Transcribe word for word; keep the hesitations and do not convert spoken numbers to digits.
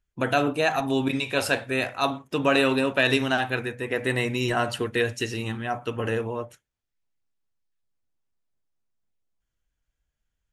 But अब क्या है, अब वो भी नहीं कर सकते, अब तो बड़े हो गए, वो पहले ही मना कर देते, कहते नहीं नहीं यहाँ छोटे बच्चे चाहिए हमें, आप तो बड़े हो बहुत।